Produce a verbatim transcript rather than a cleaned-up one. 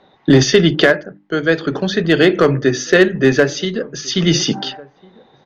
Les silicates peuvent être considérés comme des sels des acides siliciques.